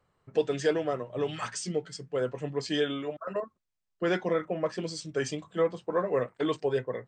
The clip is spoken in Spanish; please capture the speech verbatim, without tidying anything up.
potencial humano, a lo máximo que se puede. Por ejemplo, si el humano puede correr con máximo sesenta y cinco kilómetros por hora, bueno, él los podía correr.